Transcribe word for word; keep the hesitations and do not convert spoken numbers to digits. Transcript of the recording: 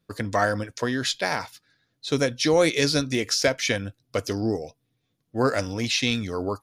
work environment for your staff so that joy isn't the exception, but the rule. We're unleashing your work